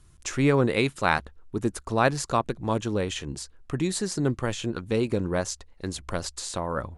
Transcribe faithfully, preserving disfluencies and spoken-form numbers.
Trio in A-flat, with its kaleidoscopic modulations, produces an impression of vague unrest and suppressed sorrow.